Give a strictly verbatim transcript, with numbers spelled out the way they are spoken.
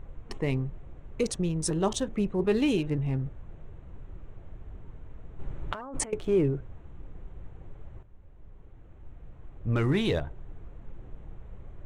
thing. It means a lot of people believe in him. I'll take you. Maria.